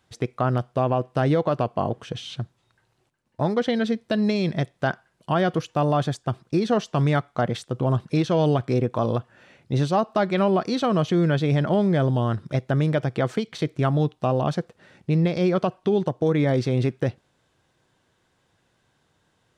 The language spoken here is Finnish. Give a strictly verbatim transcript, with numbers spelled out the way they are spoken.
kannattaa välttää joka tapauksessa. Onko siinä sitten niin, että ajatus tällaisesta isosta miakkarista tuolla isolla kirkolla, niin se saattaakin olla isona syynä siihen ongelmaan, että minkä takia fiksit ja muut tällaiset, niin ne ei ota tulta purjeisiin sitten